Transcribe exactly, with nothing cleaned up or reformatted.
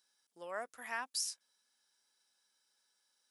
Laura, perhaps?